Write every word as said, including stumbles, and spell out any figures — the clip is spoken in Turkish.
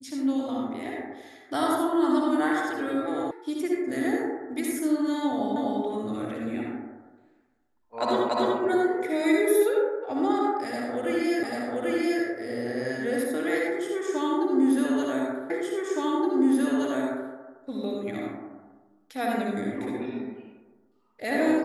içinde olan bir ev. Daha sonra adam araştırıyor ve o Hititlerin bir sığınağı olduğunu öğreniyor. Adam, adam buranın köylüsü ama e, orayı e, orayı e, restore etmiş ve şu anda müze olarak ve şu anda müze olarak kullanıyor kendi mülkünü. Evet.